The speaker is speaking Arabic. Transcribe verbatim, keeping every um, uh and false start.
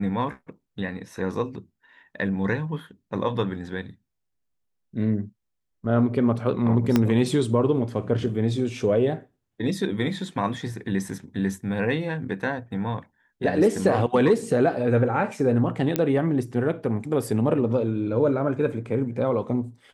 نيمار يعني سيظل المراوغ الافضل بالنسبه لي. امم ما ممكن ما تحط اه ممكن بالظبط. فينيسيوس برضو، ما تفكرش في فينيسيوس شويه؟ فينيسيوس فينيسيوس ما عندوش الاستس- الاستمراريه بتاعت نيمار. لا لسه، الاستمرار هو لسه، لا ده بالعكس، ده نيمار كان يقدر يعمل استمرار اكتر من كده، بس نيمار اللي, اللي هو اللي عمل كده في الكارير بتاعه، لو كان